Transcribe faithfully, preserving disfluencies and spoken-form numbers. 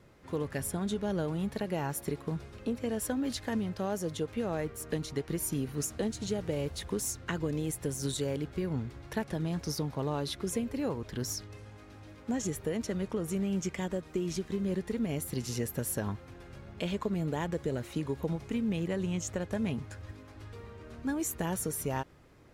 colocação de balão intragástrico, interação medicamentosa de opioides, antidepressivos, antidiabéticos, agonistas do G L P um, tratamentos oncológicos, entre outros. Na gestante, a meclozina é indicada desde o primeiro trimestre de gestação. É recomendada pela Figo como primeira linha de tratamento. Não está associada